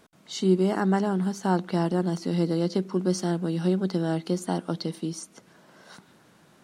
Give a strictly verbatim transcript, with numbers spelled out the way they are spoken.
شیوه عمل آنها سلب کردن است یا هدایت پول به سرمایه‌های متمرکز در عاطفی است.